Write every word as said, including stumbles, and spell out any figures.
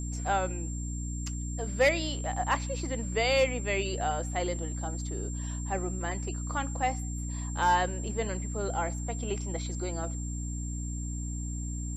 um, a very, uh, actually she's been very, very uh, silent when it comes to her romantic conquests. Um, even when people are speculating that she's going out